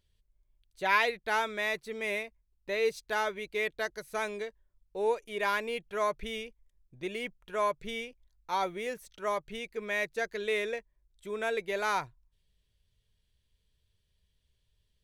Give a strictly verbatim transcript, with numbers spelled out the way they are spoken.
चारिटा मैचमे तेइसटा विकेटक सङ्ग ओ ईरानी ट्रॉफी, दिलीप ट्रॉफी आ विल्स ट्रॉफीक मैचक लेल चुनल गेलाह।